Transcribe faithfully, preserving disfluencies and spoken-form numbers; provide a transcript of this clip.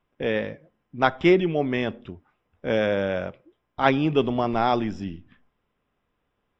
é, naquele momento, é, ainda numa análise